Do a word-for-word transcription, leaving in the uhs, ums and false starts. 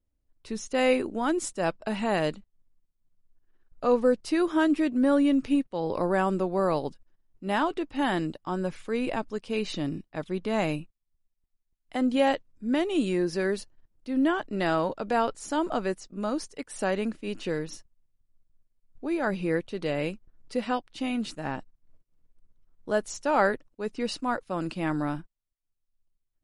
To stay one step ahead. Over two hundred million people around the world now depend on the free application every day. And yet, many users do not know about some of its most exciting features. We are here today to help change that. Let's start with your smartphone camera.